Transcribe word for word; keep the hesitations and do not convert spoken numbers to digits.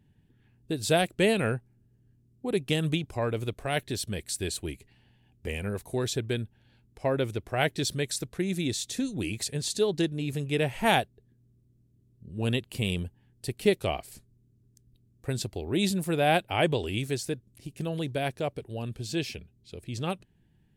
that Zach Banner would again be part of the practice mix this week. Banner, of course, had been part of the practice mix the previous two weeks and still didn't even get a hat when it came to kickoff. Principal reason for that, I believe, is that he can only back up at one position. So if he's not